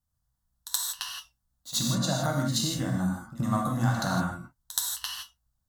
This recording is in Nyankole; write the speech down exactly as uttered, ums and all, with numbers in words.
kimwe kya kabiri ky'igana ni makumi ataano.